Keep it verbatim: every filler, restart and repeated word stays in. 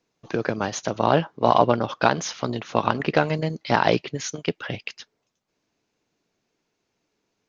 Bürgermeisterwahl war aber noch ganz von den vorangegangenen Ereignissen geprägt.